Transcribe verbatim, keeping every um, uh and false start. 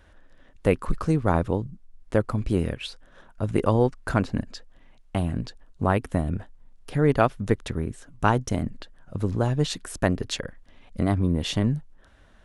They quickly rivaled their compeers of the old continent and, like them, carried off victories by dint of lavish expenditure in ammunition,